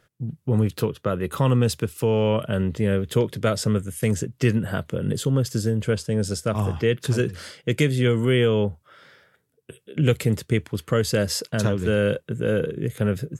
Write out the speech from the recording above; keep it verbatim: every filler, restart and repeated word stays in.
when we've talked about The Economist before, and you know, we talked about some of the things that didn't happen, it's almost as interesting as the stuff oh, that did, because totally. it, it gives you a real look into people's process and totally. the the kind of